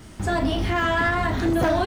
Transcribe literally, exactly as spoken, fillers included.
สวัสดีค่ะคุณนุช